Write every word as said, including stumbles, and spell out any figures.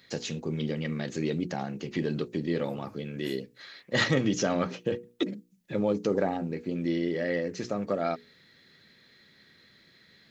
c'ha cinque milioni e mezzo di abitanti, è più del doppio di Roma, quindi diciamo che è molto grande, quindi eh, ci sta ancora